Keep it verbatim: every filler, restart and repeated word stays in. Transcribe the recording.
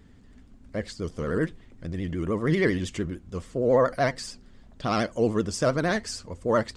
x to the third, and then you do it over here. You distribute the four x time over the seven x, or four x